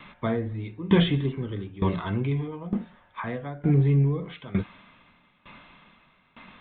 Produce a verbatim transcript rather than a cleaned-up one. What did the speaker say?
Weil sie unterschiedlichen Religionen angehören, heiraten sie nur standesamtlich.